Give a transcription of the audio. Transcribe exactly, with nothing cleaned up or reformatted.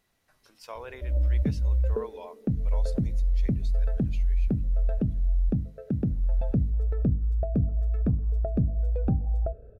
Consolidated previous electoral law, but also made some changes to administration.